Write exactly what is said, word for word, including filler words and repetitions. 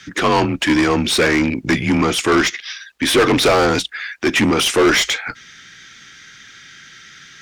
come to them saying that you must first be circumcised, that you must first